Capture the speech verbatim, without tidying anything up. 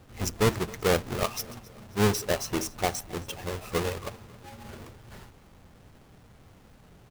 his bed with God lost, those as he's passed into hell forever.